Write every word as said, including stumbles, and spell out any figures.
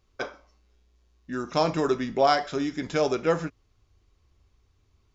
your contour to be black so you can tell the difference